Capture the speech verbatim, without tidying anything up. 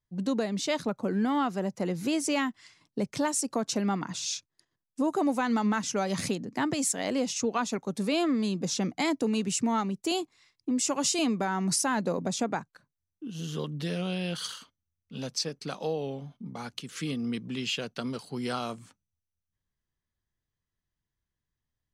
עובדו בהמשך לקולנוע ולטלוויזיה, לקלאסיקות של ממש. והוא כמובן ממש לא היחיד. גם בישראל יש שורה של כותבים, מי בשם עת ומי בשמו האמיתי, עם שורשים במוסד או בשב"כ. זו דרך לצאת לאור בעקיפין מבלי שאתה מחויב